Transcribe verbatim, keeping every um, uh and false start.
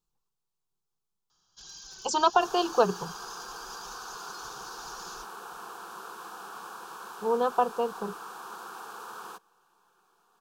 Es una parte del cuerpo. Una parte del cuerpo.